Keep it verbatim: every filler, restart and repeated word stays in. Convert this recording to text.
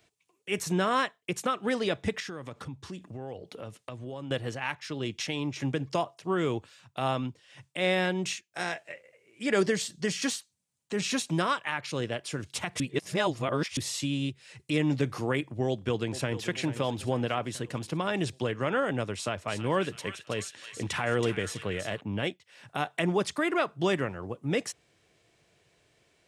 it's not it's not really a picture of a complete world of of one that has actually changed and been thought through. Um, and uh, you know, there's there's just there's just not actually that sort of text you see in the great world-building science fiction films. One that obviously comes to mind is Blade Runner, another sci-fi noir that takes place entirely basically at night. Uh, and what's great about Blade Runner, what makes